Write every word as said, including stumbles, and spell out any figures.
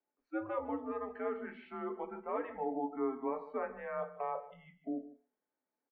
Zemra, možda da nam kažeš o detaljima ovog glasanja, a i u